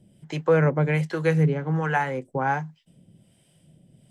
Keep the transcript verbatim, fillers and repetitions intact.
tipo de ropa crees tú que sería como la adecuada?